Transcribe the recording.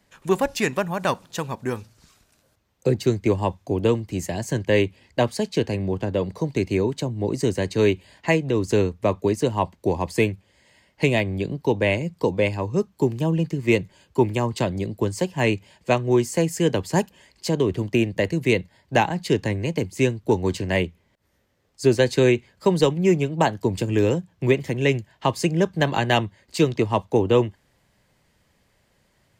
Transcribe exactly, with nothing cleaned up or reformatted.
vừa phát triển văn hóa đọc trong học đường. Ở trường tiểu học Cổ Đông, thị xã Sơn Tây, đọc sách trở thành một hoạt động không thể thiếu trong mỗi giờ ra chơi hay đầu giờ và cuối giờ học của học sinh. Hình ảnh những cô bé, cậu bé háo hức cùng nhau lên thư viện, cùng nhau chọn những cuốn sách hay và ngồi say sưa đọc sách, trao đổi thông tin tại thư viện đã trở thành nét đẹp riêng của ngôi trường này. Giờ ra chơi, không giống như những bạn cùng trang lứa, Nguyễn Khánh Linh, học sinh lớp năm A năm, trường tiểu học Cổ Đông,